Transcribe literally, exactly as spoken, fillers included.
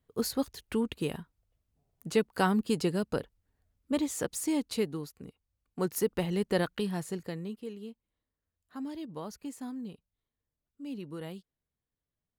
اس وقت ٹوٹ گیا جب کام کی جگہ پر میرے سب سے اچھے دوست نے مجھ سے پہلے ترقی حاصل کرنے کے لیے ہمارے باس کے سامنے میری برائی کی۔